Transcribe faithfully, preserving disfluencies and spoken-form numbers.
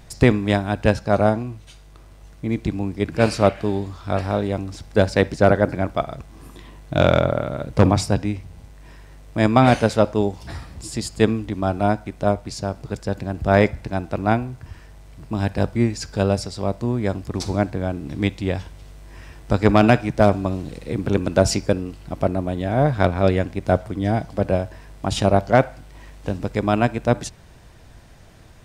STEM yang ada sekarang ini dimungkinkan suatu hal-hal yang sudah saya bicarakan dengan Pak uh, Thomas tadi. Memang ada suatu sistem di mana kita bisa bekerja dengan baik, dengan tenang, menghadapi segala sesuatu yang berhubungan dengan media. Bagaimana kita mengimplementasikan apa namanya hal-hal yang kita punya kepada masyarakat, dan bagaimana kita bisa